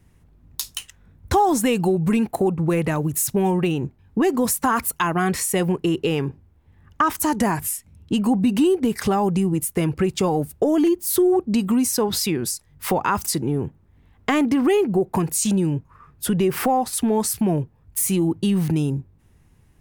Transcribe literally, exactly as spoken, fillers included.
Thursday go bring cold weather with small rain wey go start around seven a m After that, e go begin dey cloudy with temperature of only two degrees Celsius for afternoon, and the rain go continue to dey fall small small till evening.